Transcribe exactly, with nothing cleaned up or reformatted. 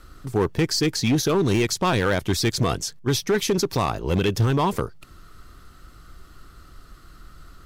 For Pick six use only, expire after six months. Restrictions apply. Limited time offer.